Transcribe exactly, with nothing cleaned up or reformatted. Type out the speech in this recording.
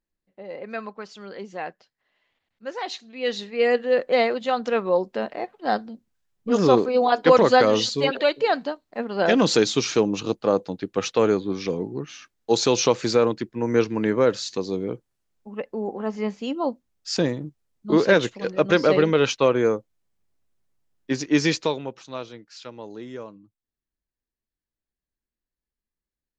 É a mesma coisa, exato. Mas acho que devias ver. É, o John Travolta, é verdade. Mas Ele só uh, foi um eu, ator por dos anos acaso, setenta, oitenta, é eu verdade. não sei se os filmes retratam tipo a história dos jogos ou se eles só fizeram tipo no mesmo universo, estás a ver? O, Re- o Resident Evil? Sim. Não O- sei É de, que- responder, a, não prim- a sei. primeira história. Ex- existe alguma personagem que se chama Leon?